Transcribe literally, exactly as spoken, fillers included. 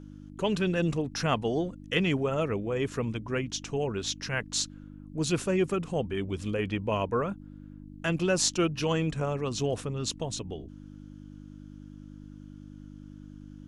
Continental travel, anywhere away from the great tourist tracts, was a favoured hobby with Lady Barbara, and Leicester joined her as often as possible.